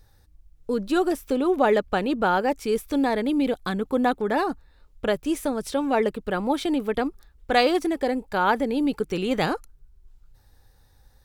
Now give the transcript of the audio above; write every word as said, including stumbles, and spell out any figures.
ఉద్యోగస్తులు వాళ్ళ పని బాగా చేస్తున్నారని మీరు అనుకున్నా కూడా, ప్రతి సంవత్సరం వాళ్ళకి ప్రమోషన్ ఇవ్వటం ప్రయోజనకరం కాదని మీకు తెలియదా?